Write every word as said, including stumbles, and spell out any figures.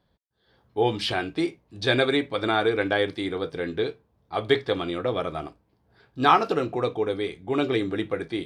ஓம் சாந்தி. ஜனவரி பதினாறு ரெண்டாயிரத்தி இருபத்தி ரெண்டு. அவ்யக்த மணியோட வரதானம். ஞானத்துடன் கூட கூடவே குணங்களையும் வெளிப்படுத்தி